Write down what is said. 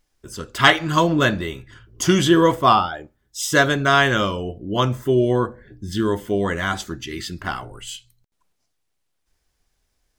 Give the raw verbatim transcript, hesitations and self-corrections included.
So Titan Home Lending, two oh five, seven nine zero, one four zero four, and ask for Jason Powers.